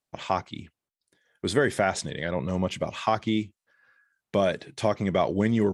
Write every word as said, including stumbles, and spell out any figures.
hockey. It was very fascinating. I don't know much about hockey, but talking about when you were